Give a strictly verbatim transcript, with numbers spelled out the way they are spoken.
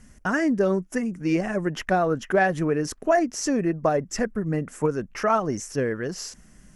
I don't think the average college graduate is quite suited by temperament for the trolley service.